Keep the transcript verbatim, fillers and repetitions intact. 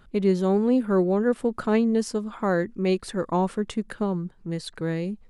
It is only her wonderful kindness of heart makes her offer to come, Miss Grey.